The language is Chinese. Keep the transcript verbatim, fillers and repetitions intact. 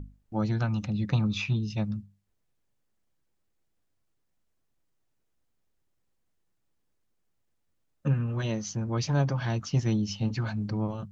活就让你感觉更有趣一些呢？嗯，我也是，我现在都还记得以前就很多。